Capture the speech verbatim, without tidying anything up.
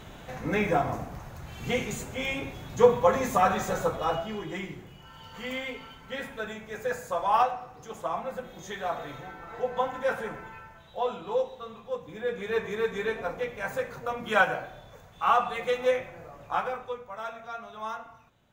नहीं जाना। ये इसकी जो बड़ी साजिश है सरकार की वो यही है कि किस तरीके से सवाल जो सामने से पूछे जाते हैं वो बंद कैसे हो और लोकतंत्र को धीरे धीरे धीरे धीरे करके कैसे खत्म किया जाए। आप देखेंगे अगर कोई पढ़ा लिखा नौजवान